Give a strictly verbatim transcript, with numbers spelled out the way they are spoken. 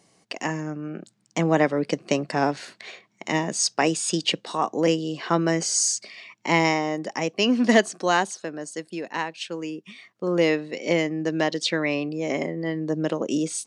um, and whatever we could think of. Uh, spicy chipotle hummus. And I think that's blasphemous if you actually live in the Mediterranean and the Middle East.